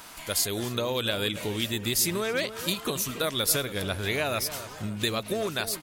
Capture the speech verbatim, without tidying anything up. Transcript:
la segunda ola del COVID diecinueve y consultarle acerca de las llegadas de vacunas